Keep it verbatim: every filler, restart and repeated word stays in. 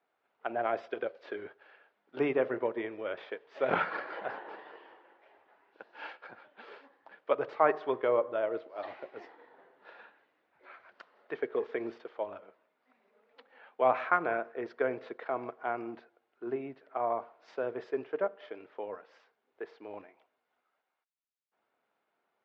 And then I stood up to lead everybody in worship. So, but the tights will go up there as well. Difficult things to follow. Well, Hannah is going to come and lead our service introduction for us this morning.